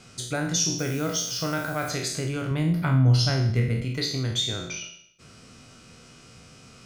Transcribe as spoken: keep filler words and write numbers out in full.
Les plantes superiors són acabats exteriorment amb mosaic de petites dimensions.